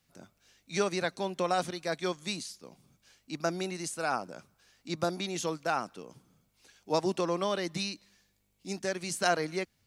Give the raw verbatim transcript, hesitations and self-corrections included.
Io vi racconto l'Africa che ho visto, i bambini di strada, i bambini soldato. Ho avuto l'onore di intervistare gli